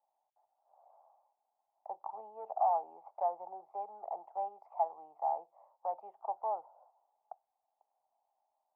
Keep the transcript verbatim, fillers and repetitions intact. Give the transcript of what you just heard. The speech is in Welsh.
Y gwir oedd doedden nhw ddim yn dweud celwyddau wedi'r cwbl.